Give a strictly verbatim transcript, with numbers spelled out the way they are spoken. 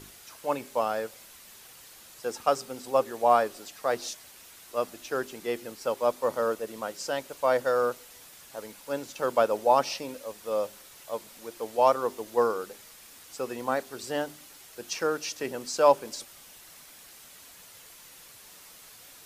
twenty-five. It says, husbands, love your wives as Christ loved the church and gave himself up for her, that he might sanctify her, having cleansed her by the washing of the of with the water of the word, so that he might present the church to himself in